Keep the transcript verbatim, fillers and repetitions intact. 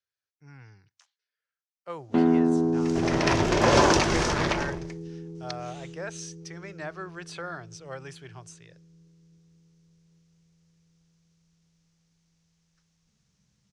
Hmm. Oh, he is not. Uh, I guess Toomey never returns, or at least we don't see it.